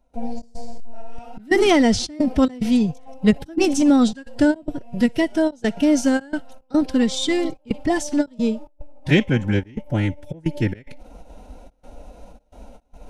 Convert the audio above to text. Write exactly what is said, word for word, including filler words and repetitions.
Venez à la chaîne pour la vie, le premier dimanche d'octobre, de quatorze à quinze heures, entre le Chul et Place Laurier. w w w point proviquebec